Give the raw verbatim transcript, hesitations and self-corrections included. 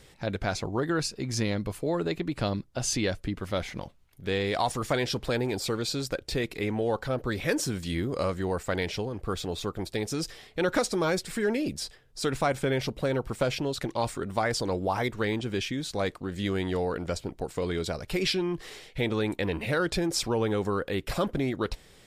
had to pass a rigorous exam before they could become a C F P professional. They offer financial planning and services that take a more comprehensive view of your financial and personal circumstances and are customized for your needs. Certified financial planner professionals can offer advice on a wide range of issues like reviewing your investment portfolio's allocation, handling an inheritance, rolling over a company retirement